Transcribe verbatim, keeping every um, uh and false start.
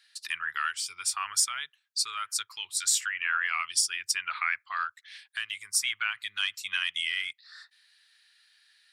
in regards to this homicide. So that's the closest street area. Obviously, it's into High Park. And you can see back in nineteen ninety-eight,